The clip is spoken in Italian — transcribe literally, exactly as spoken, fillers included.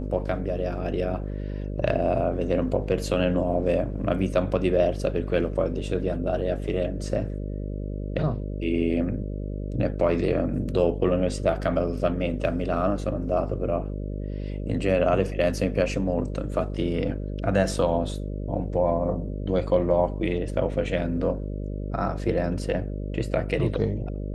un po' cambiare aria, eh, vedere un po' persone nuove, una vita un po' diversa, per quello poi ho deciso di andare a Firenze. No. E, e poi dopo l'università ha cambiato totalmente, a Milano sono andato, però in generale Firenze mi piace molto, infatti adesso ho, ho un po' due colloqui stavo facendo a Firenze, ci sta che ritorno. Okay.